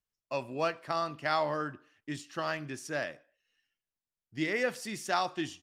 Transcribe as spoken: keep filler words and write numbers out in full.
of what Colin Cowherd is trying to say. The A F C South is